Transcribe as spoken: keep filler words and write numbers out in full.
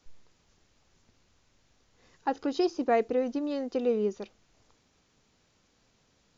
отключи себя и переведи мне на телевизор